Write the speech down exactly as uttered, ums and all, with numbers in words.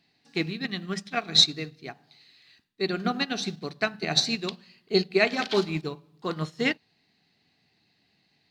que viven en nuestra residencia. Pero no menos importante ha sido el que haya podido conocer